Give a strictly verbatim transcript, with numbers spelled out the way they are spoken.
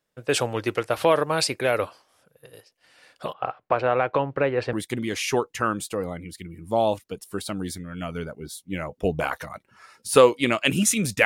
Entonces son multiplataformas y claro, eh, pasa la compra y ya se... It was going to be a short-term storyline. He was going to be involved, but for some reason or another that was, you know, pulled back on. So, you know, and he seems